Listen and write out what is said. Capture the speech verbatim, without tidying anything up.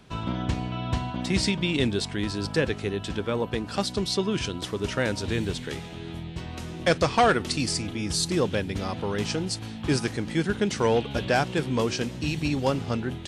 T C B Industries is dedicated to developing custom solutions for the transit industry. At the heart of T C B's steel bending operations is the computer-controlled Adaptive Motion E B one hundred